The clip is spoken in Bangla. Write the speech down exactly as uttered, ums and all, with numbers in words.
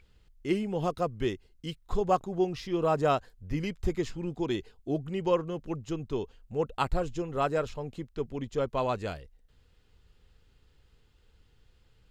এই মহাকাব্যে ঈক্ষ্বাকুবংশীয় রাজা দিলীপ থেকে শুরু করে অগ্নিবর্ণ পর্যন্ত মোট আঠাশ জন রাজার সংক্ষিপ্ত পরিচয় পাওয়া যায়